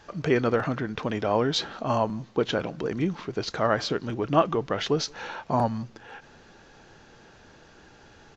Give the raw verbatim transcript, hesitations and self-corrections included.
pay another one hundred twenty dollars, um, which I don't blame you. For this car, I certainly would not go brushless. Um,